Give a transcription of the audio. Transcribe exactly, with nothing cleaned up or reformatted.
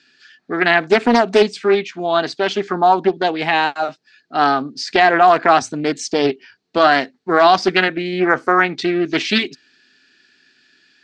We're going to have different updates for each one, especially from all the people that we have um, scattered all across the mid-state. But we're also going to be referring to the sheet